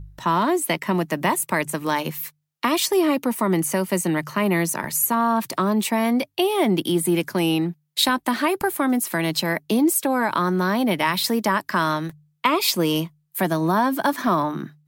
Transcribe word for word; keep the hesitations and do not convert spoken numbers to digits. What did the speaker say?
Paws that come with the best parts of life. Ashley high-performance sofas and recliners are soft, on-trend, and easy to clean. Shop the high-performance furniture in-store or online at ashley dot com. Ashley, for the love of home.